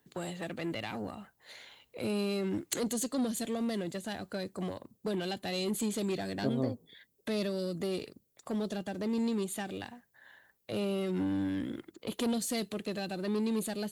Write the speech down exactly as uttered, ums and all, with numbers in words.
puede ser vender agua. Eh, entonces, como hacerlo menos, ya sabes, ok, como, bueno, la tarea en sí se mira grande, Ujú. pero de como tratar de minimizarla. Em, es que no sé, porque tratar de minimizarla